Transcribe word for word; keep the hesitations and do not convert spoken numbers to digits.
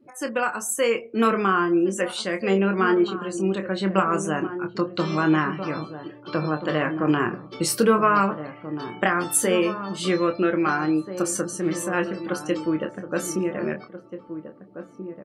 byla asi normální ze všech, nejnormálnější, protože jsem mu řekla, že blázen a to tohle ne, jo. Tohle tedy jako ne. Vystudoval práci, život normální, to jsem si myslela, že prostě půjde takhle směrem, jako prostě půjde takhle směrem.